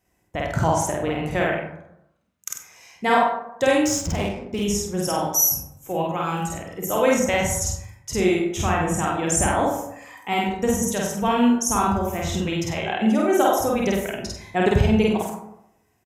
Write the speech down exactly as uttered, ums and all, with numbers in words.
that cost that we're incurring. Now, don't take these results for granted. It's always best to try this out yourself. And this is just one sample fashion retailer. And your results will be different. Now, depending on